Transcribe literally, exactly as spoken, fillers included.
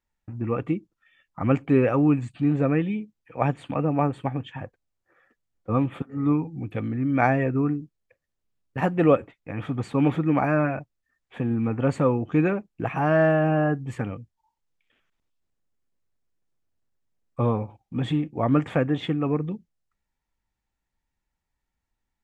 دلوقتي عملت اول اتنين زمايلي، واحد اسمه ادهم وواحد اسمه احمد شحاته. تمام، فضلوا مكملين معايا دول لحد دلوقتي يعني. ف- بس هم فضلوا معايا في المدرسه وكده لحد ثانوي. اه ماشي. وعملت في اعدادي شله برضو.